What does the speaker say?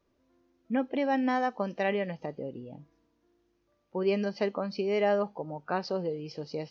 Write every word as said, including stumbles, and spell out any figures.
no prueban nada contrario a nuestra teoría, pudiendo ser considerados como casos de disociación